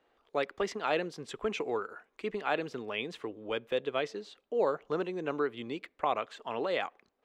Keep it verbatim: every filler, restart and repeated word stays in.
like placing items in sequential order, keeping items in lanes for web-fed devices, or limiting the number of unique products on a layout.